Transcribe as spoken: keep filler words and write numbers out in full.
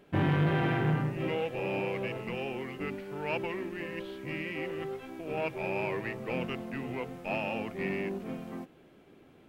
Nobody knows the trouble we've seen. What are we gonna do about it?